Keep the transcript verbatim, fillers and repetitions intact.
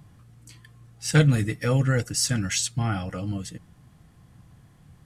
Suddenly the elder at the centre smiled almost.